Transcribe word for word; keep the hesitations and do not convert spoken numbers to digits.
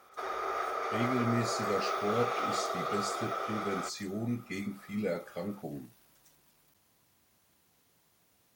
Regelmäßiger Sport ist die beste Prävention gegen viele Erkrankungen.